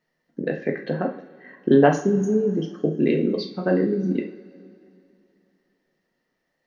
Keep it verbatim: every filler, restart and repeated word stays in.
Effekte hat, lassen sie sich problemlos parallelisieren.